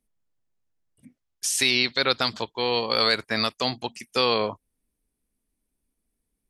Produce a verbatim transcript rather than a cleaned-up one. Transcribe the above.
Sí, pero tampoco, a ver, te noto un poquito